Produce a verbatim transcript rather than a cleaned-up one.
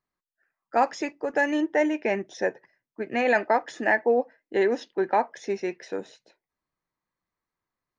Kaksikud on intelligentsed, kuid neil on kaks nägu ja justkui kaks isiksust.